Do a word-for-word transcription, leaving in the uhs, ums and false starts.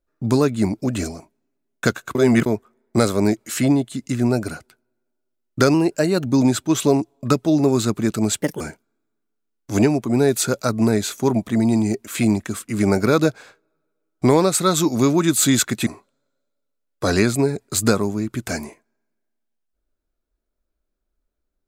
благим уделом, как, к примеру, названы финики и виноград. Данный аят был ниспослан до полного запрета на спиртное. В нем упоминается одна из форм применения фиников и винограда, но она сразу выводится из категории «полезное, здоровое питание».